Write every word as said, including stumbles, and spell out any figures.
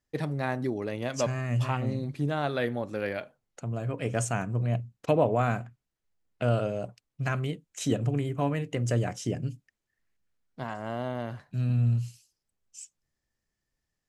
ไปทำงานอยู่อะไรเงี้ยแบใช่บใช่พังพินาศอะไรหมดเลยอ่ะทำลายพวกเอกสารพวกเนี้ยเพราะบอกว่าเอ่อนามิเขียนพวกนี้เพราะไม่ได้เต็มใจอยากเขียนอ่าอืม